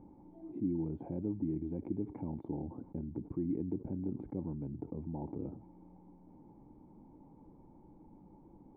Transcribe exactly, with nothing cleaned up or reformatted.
He was head of the Executive Council and the pre-independence government of Malta.